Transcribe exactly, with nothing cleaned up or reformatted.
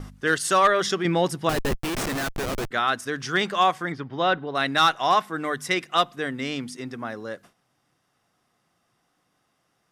Their sorrow shall be multiplied that hasten after other gods. Their drink offerings of blood will I not offer, nor take up their names into my lip.